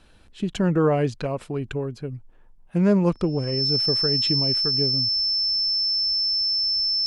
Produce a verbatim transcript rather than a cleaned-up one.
She turned her eyes doubtfully towards him, and then looked away as if afraid she might forgive him.